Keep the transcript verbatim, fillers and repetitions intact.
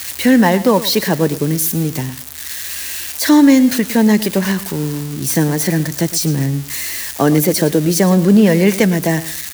별 말도 없이 가버리곤 했습니다. 처음엔 불편하기도 하고 이상한 사람 같았지만 어느새 저도 미정원 문이 열릴 때마다